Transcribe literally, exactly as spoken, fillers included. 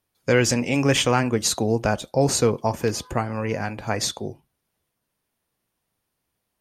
There is an English language school that also offers primary and high school.